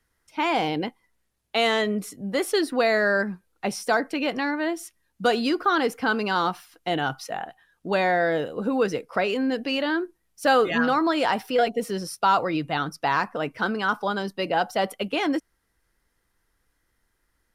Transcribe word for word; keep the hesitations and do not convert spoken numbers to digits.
ten. And this is where I start to get nervous. But UConn is coming off an upset where, who was it, Creighton that beat them? So yeah. normally I feel like this is a spot where you bounce back, like coming off one of those big upsets. Again, this